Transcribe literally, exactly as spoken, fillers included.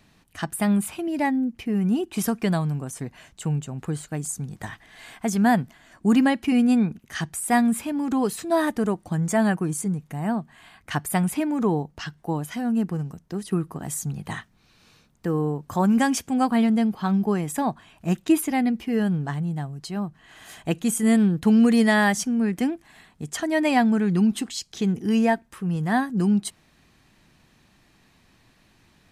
값상샘이란 표현이 뒤섞여 나오는 것을 종종 볼 수가 있습니다. 하지만 우리말 표현인 값상샘으로 순화하도록 권장하고 있으니까요. 값상샘으로 바꿔 사용해보는 것도 좋을 것 같습니다. 또 건강식품과 관련된 광고에서 엑기스라는 표현 많이 나오죠. 엑기스는 동물이나 식물 등 천연의 약물을 농축시킨 의약품이나 농축